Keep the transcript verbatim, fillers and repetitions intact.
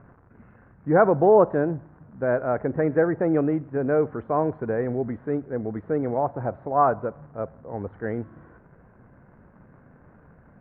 You have a bulletin that uh, contains everything you'll need to know for songs today, and we'll be sing- and we'll be singing. We'll also have slides up, up on the screen.